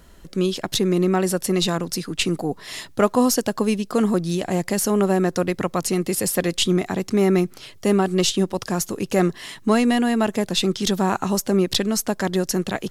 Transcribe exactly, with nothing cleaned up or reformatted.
a při minimalizaci nežádoucích účinků. Pro koho se takový výkon hodí a jaké jsou nové metody pro pacienty se srdečními arytmiemi? Téma dnešního podcastu I K E M. Moje jméno je Markéta Šenkýřová a hostem je přednosta kardiocentra I